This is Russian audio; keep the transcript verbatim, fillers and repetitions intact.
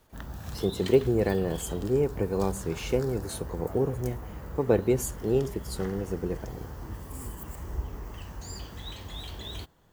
В сентябре Генеральная Ассамблея провела совещание высокого уровня по борьбе с неинфекционными заболеваниями.